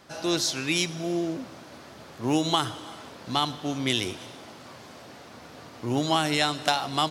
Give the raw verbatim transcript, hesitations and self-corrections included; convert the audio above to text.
seratus ribu rumah mampu milik. Rumah yang tak mampu